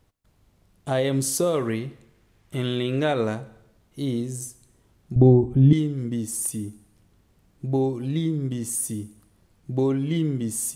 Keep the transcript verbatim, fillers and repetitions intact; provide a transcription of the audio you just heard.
I am sorry in Lingala is bolimbisi. Bolimbisi. Bolimbisi.